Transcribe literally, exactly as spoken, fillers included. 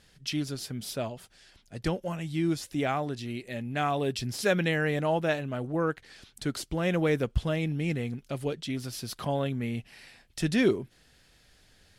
Jesus himself. I don't want to use theology and knowledge and seminary and all that in my work to explain away the plain meaning of what Jesus is calling me to do.